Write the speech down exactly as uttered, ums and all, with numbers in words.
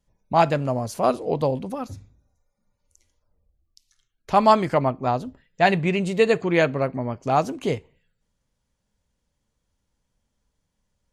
Madem namaz farz, o da oldu farz. Tamam yıkamak lazım. Yani birincide de kuru yer bırakmamak lazım ki